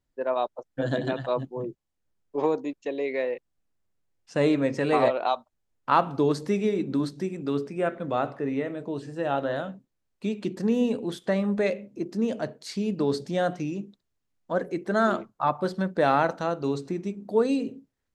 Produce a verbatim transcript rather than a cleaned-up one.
जरा वापस कर देना, तो अब वो वो दिन चले गए। सही में चले गए। और अब आप दोस्ती की दोस्ती की दोस्ती की आपने बात करी है, मेरे को उसी से याद आया कि कितनी उस टाइम पे इतनी अच्छी दोस्तियां थी और इतना जी आपस में प्यार था, दोस्ती थी। कोई